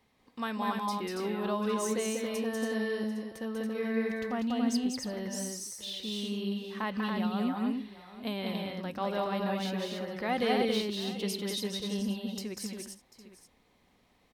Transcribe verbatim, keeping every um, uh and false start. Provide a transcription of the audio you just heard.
My mom, My mom too, too would always, always say, say to, to live your twenties because she had me young, young and, and like although I know she would regret it, she just wishes me to experience